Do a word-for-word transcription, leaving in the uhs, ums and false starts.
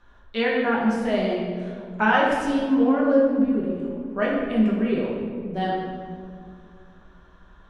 Eric Naughton saying, I've seen more Living Beauty, ripe and real, than